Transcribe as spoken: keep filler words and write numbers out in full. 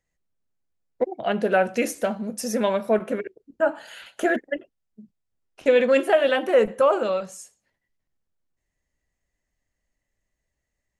Ante el artista, muchísimo mejor. Qué vergüenza, qué vergüenza, qué vergüenza delante de todos.